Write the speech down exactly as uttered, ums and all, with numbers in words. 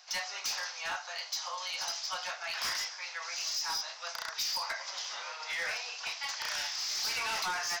definitely turned me up, but it totally unplugged up my ears and created a ringing sound that wasn't there before. Oh, dear. Great. Yeah. We can go about it.